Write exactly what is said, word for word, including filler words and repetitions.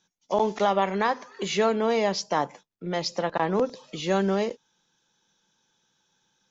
Oncle Bernat, jo no he estat; mestre Canut, jo no he...